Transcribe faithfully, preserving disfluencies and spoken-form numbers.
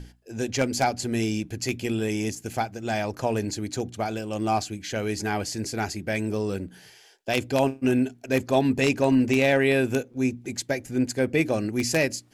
that jumps out to me particularly is the fact that Lael Collins, who we talked about a little on last week's show, is now a Cincinnati Bengal, and they've gone and they've gone big on the area that we expected them to go big on. We said